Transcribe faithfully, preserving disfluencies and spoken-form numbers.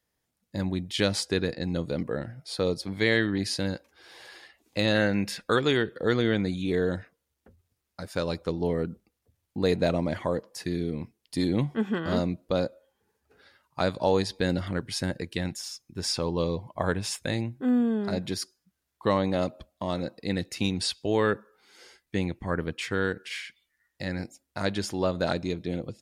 and we just did it in November. So it's very recent. And earlier, earlier in the year, I felt like the Lord laid that on my heart to do. Mm-hmm. Um, but I've always been one hundred percent against the solo artist thing. Mm. I just growing up on in a team sport, being a part of a church. And it's, I just love the idea of doing it with